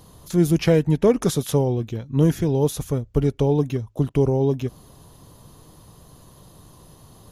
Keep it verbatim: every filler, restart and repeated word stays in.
изучают не только социологи, но и философы, политологи, культурологи.